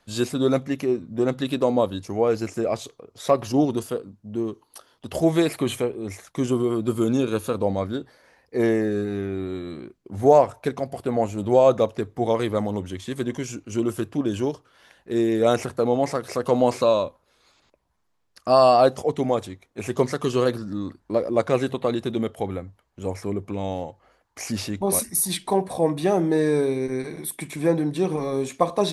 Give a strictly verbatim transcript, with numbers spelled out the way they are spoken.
J'essaie de l'impliquer, de l'impliquer dans ma vie, tu vois. Et j'essaie à ch- chaque jour de faire, de, de trouver ce que je fais, ce que je veux devenir et faire dans ma vie et voir quel comportement je dois adapter pour arriver à mon objectif. Et du coup, je, je le fais tous les jours. Et à un certain moment, ça, ça commence à, à être automatique. Et c'est comme ça que je règle la, la quasi-totalité de mes problèmes, genre sur le plan psychique, Bon, par si, si je comprends bien, mais euh, ce que tu viens de me dire, euh, je partage